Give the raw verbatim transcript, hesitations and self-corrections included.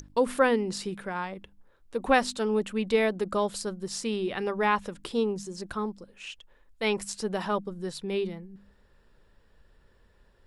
"O friends," he cried, "the quest on which we dared the gulfs of the sea and the wrath of kings is accomplished, thanks to the help of this maiden."